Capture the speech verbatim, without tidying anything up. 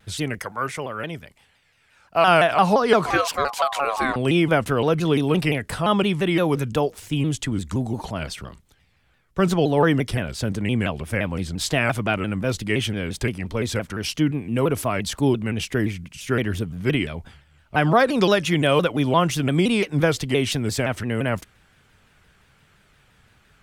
seen a commercial or anything. Uh, a Holyoke leave after allegedly linking a comedy video with adult themes to his Google Classroom. Principal Lori McKenna sent an email to families and staff about an investigation that is taking place after a student notified school administrators of the video. I'm writing to let you know that we launched an immediate investigation this afternoon after